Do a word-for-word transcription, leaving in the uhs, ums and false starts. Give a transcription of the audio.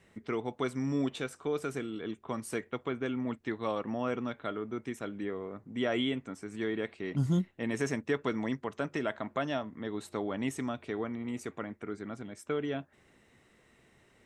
introdujo pues muchas cosas, el, el concepto pues del multijugador moderno de Call of Duty salió de ahí, entonces yo diría que Ujú. en ese sentido pues muy importante y la campaña me gustó buenísima, qué buen inicio para introducirnos en la historia.